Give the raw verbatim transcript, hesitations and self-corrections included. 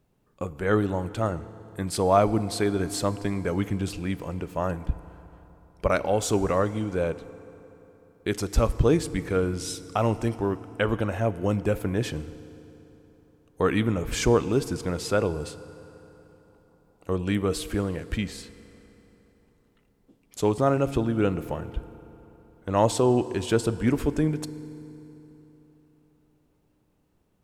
a very long time. And so I wouldn't say that it's something that we can just leave undefined. But I also would argue that it's a tough place because I don't think we're ever going to have one definition, or even a short list is going to settle us or leave us feeling at peace. So it's not enough to leave it undefined. And also, it's just a beautiful thing to t-